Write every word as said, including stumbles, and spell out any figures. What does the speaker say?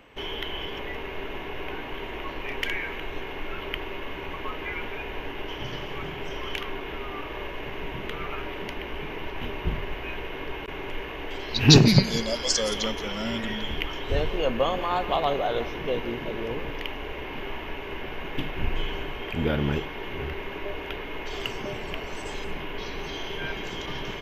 And I'm gonna start jumping randomly. Yeah, see a bum eyes. I like that. You got it, mate.